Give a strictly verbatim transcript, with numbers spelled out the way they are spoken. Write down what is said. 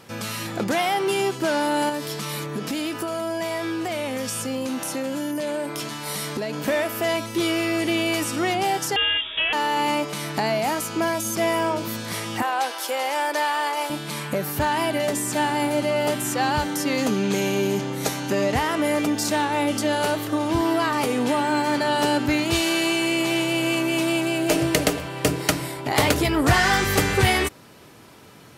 A brand new book. The people in there seem to look like perfect beauties, rich. I, I ask myself, how can I? If I decide it's up to me, that I'm in charge of who I wanna be. I can run for